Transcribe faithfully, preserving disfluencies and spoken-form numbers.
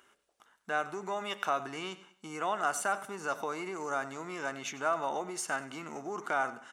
در دو گام قبلی ایران از سقف ذخایر اورانیومی غنی شده و آب سنگین عبور کرد